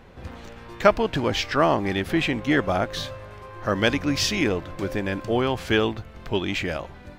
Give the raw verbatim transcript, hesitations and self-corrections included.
Coupled to a strong and efficient gearbox, hermetically sealed within an oil-filled pulley shell.